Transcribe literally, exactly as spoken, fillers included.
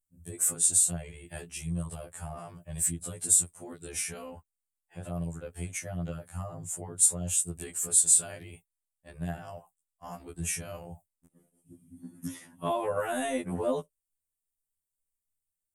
bigfoot society at gmail dot com. And if you'd like to support this show, head on over to patreon.com forward slash the Bigfoot Society. And now, on with the show. All right, well.